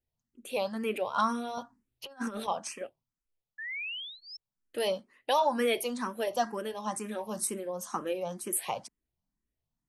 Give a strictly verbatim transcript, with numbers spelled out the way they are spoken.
甜的那种啊，真的很好吃。对，然后我们也经常会在国内的话，经常会去那种草莓园去采。